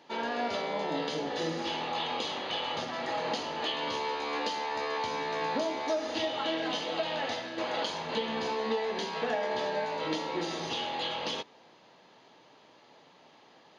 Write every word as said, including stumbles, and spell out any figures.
I don't forget. Don't forget this fact. Can't get it back again.